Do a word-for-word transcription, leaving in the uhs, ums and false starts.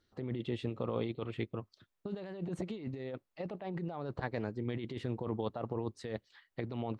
Meditation করো, এই করো, সেই করো। তো দেখা যাইতেছে কি যে এত টাইম কিন্তু আমাদের থাকে না যে মেডিটেশন করব, তারপর হচ্ছে একদম মনকে